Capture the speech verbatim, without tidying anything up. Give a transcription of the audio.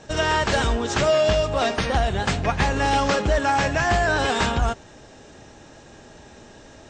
غدا وشوب السنة وحلاوة العلا